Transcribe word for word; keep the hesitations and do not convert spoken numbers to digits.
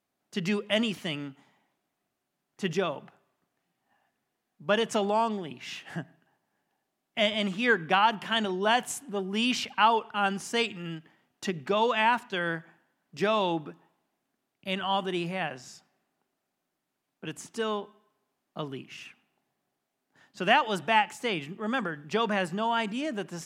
to do anything to Job. But it's a long leash. And here, God kind of lets the leash out on Satan to go after Job and all that he has. But it's still a leash. So that was backstage. Remember, Job has no idea that this